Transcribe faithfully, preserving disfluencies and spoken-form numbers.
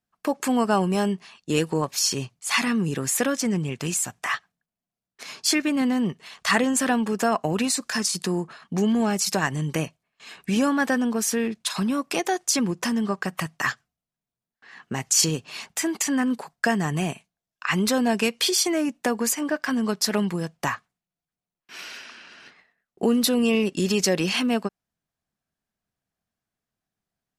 폭풍우가 오면 예고 없이 사람 위로 쓰러지는 일도 있었다. 실비네는 다른 사람보다 어리숙하지도 무모하지도 않은데 위험하다는 것을 전혀 깨닫지 못하는 것 같았다. 마치 튼튼한 곡간 안에 안전하게 피신해 있다고 생각하는 것처럼 보였다. 온종일 이리저리 헤매고